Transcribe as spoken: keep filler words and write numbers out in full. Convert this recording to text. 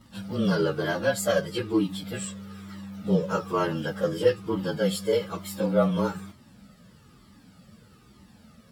Bunlarla beraber sadece bu iki tür bu akvaryumda kalacak. Burada da işte apistogramma